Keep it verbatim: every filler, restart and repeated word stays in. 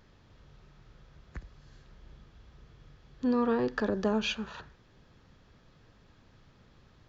нурай кардашов